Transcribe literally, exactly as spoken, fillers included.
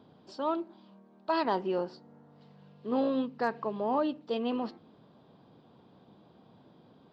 son para Dios. Nunca como hoy tenemos